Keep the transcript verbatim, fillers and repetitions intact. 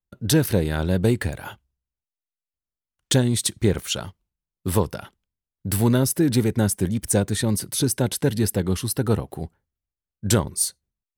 Jeffreya Lee Bakera. Część pierwsza. Woda. dwunastego do dziewiętnastego lipca tysiąc trzysta czterdziestego szóstego roku. Jones.